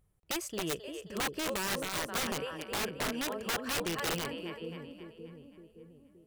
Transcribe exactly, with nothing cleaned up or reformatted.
इसलिए धोखेबाज आते हैं और उन्हें धोखा देते हैं।